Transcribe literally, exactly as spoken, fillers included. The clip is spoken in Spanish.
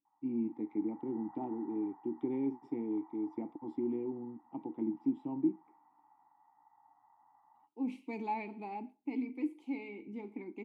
Y te quería preguntar, eh, ¿tú crees eh, que sea posible un apocalipsis zombie? Uy, pues la verdad, Felipe, es que yo creo que